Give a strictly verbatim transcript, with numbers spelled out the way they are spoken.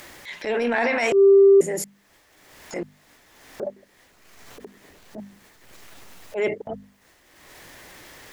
Pero mi madre me dice